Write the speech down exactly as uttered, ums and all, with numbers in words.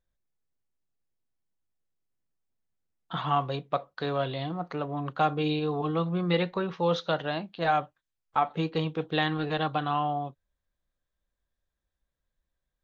हाँ भाई पक्के वाले हैं, मतलब उनका भी, वो लोग भी मेरे को ही फोर्स कर रहे हैं कि आप आप ही कहीं पे प्लान वगैरह बनाओ।